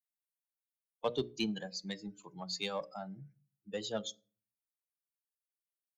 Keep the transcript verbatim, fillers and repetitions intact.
Pot obtindre's més informació en: veja els